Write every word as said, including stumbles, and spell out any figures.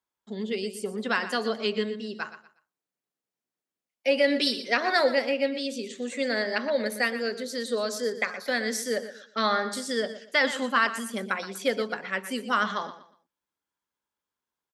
同学一起，我们就把它叫做 A 跟 B 吧。A 跟 B， 然后呢，我跟 A 跟 B 一起出去呢，然后我们三个就是说是打算的是，嗯、呃，就是在出发之前把一切都把它计划好。